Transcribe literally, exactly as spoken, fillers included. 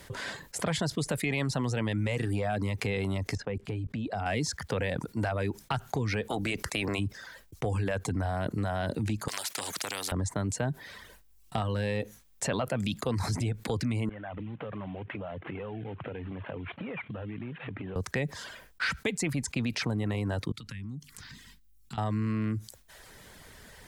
Strašná spústa firiem samozrejme meria nejaké, nejaké svoje K P Is, ktoré dávajú akože objektívny pohľad na, na výkonnosť toho, ktorého zamestnanca, ale celá tá výkonnosť je podmienená vnútornou motiváciou, o ktorej sme sa už tiež bavili v epizódke, špecificky vyčlenenej na túto tému. Um,